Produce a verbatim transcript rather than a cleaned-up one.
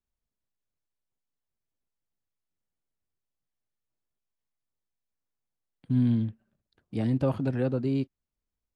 امم يعني انت واخد الرياضة دي